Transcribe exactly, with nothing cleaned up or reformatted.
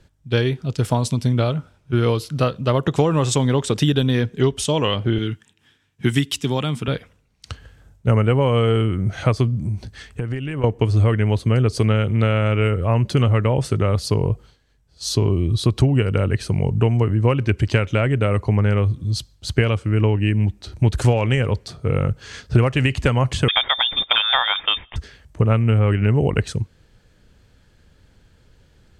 dig att det fanns någonting där? Hur, där, där var du kvar några säsonger också. Tiden i, i Uppsala då, hur, hur viktig var den för dig? Ja, men det var, alltså, jag ville ju vara på så hög nivå som möjligt, så när, när Almtuna hörde av sig där så, så, så tog jag det liksom, och de var, vi var lite i prekärt läge där och komma ner och spela, för vi låg i mot, mot kval neråt, så det var ju viktiga matcher på en ännu högre nivå liksom.